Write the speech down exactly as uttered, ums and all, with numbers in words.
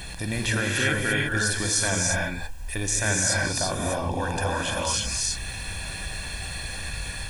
The nature of faith is to ascend. It ascends without will or intelligence.